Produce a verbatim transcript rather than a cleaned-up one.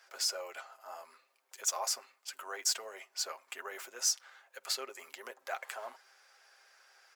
episode. Um, it's awesome. It's a great story. So get ready for this episode of the engearment dot com